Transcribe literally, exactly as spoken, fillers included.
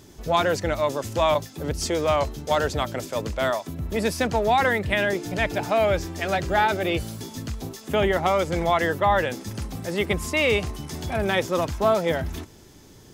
water is going to overflow. If it's too low, water is not going to fill the barrel. Use a simple watering can, or you can connect a hose and let gravity fill your hose and water your garden. As you can see, got a nice little flow here.